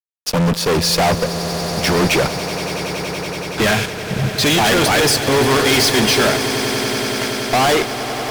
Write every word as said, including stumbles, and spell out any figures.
Some would say South Georgia. Yeah. So you chose I, I, this over Ace Ventura? I